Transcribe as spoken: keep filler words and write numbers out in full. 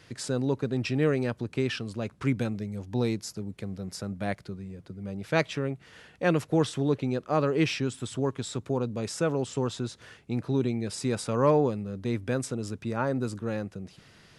and look at engineering applications like pre-bending of blades that we can then send back to the uh, to the manufacturing. And of course, we're looking at other issues. This work is supported by several sources, including uh, C S R O, and uh, Dave Benson is a P I in this grant. And